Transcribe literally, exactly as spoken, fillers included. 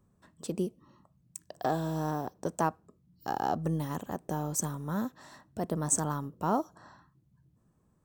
Jadi uh, tetap uh, benar atau sama pada masa lampau,